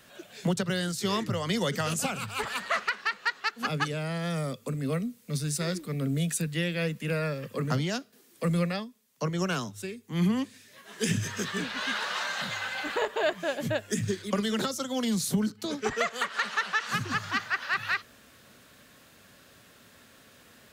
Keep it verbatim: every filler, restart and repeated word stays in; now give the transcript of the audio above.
Mucha prevención, pero amigo, hay que avanzar. Había hormigón, no sé si sabes, cuando el mixer llega y tira hormigón. ¿Había? ¿Hormigonado? ¿Hormigonado? Sí. Uh-huh. ¿Hormigonado será como un insulto?